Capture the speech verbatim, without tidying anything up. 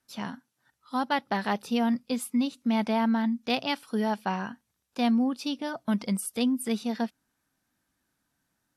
Tja, Robert Baratheon ist nicht mehr der Mann, der er früher war. Der mutige und instinktsichere